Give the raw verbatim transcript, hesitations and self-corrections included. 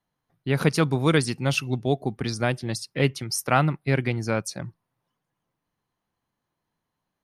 Я хотел бы выразить нашу глубокую признательность этим странам и организациям.